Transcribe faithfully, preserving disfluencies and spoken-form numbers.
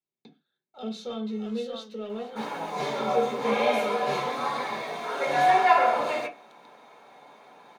Assonzi només es troba en Austràlia.